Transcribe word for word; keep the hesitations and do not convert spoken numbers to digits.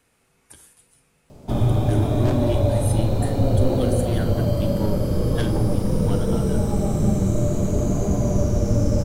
Only, I think, two or three hundred people helping one another.